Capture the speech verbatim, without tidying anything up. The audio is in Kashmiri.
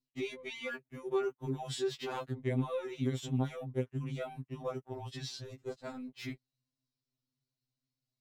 Avian tuberculosis cakapya Marius myobacterium tuberculosis segatan chip.